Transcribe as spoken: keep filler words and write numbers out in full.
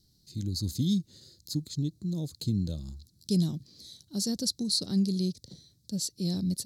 Philosophie zugeschnitten auf Kinder. Genau. Also er hat das Buch so angelegt, dass er mit